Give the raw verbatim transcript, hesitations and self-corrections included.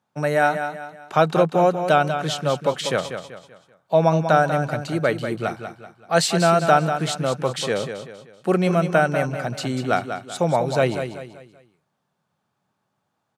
भाद्रपद दान कृष्ण पक्ष अमांता नेमखान्थि बायदियैब्ला आसिना दान कृष्ण पक्ष पूर्णिमान्ता नेमखान्थियैब्ला समाव जायो।